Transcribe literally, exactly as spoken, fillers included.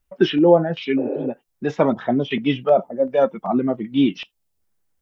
اللي هو نشل وكده، لسه ما دخلناش الجيش بقى، الحاجات دي هتتعلمها في الجيش.